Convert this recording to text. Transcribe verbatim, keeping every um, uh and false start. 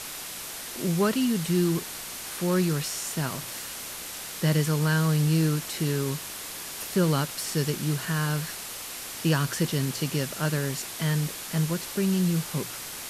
What do you do for yourself that is allowing you to fill up so that you have the oxygen to give others, and, and what's bringing you hope?